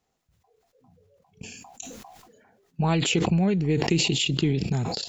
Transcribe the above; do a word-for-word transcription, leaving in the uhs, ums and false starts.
мальчик мой две тысячи девятнадцать